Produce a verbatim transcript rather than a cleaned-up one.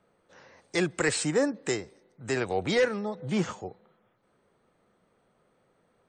El presidente del gobierno dijo